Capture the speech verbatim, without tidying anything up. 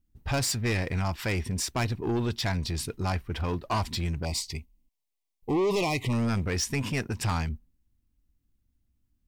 persevere in our faith in spite of all the challenges that life would hold after university. All that I can remember is thinking at the time,